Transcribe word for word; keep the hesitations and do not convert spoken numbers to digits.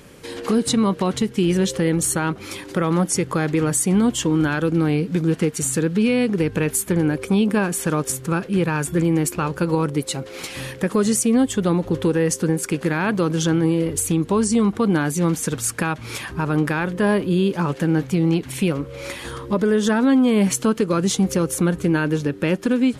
Koju ćemo početi izveštajem sa promocije koja je bila sinoć u Narodnoj biblioteci Srbije, gde je predstavljena knjiga Srodstva i razdaljine Slavka Gordića. Takođe sinoć u Domu kulture Studentski grad održan je simpozijum pod nazivom Srpska avangarda i alternativni film. Obeležavanje stote godišnjice od smrti Nadežde Petrović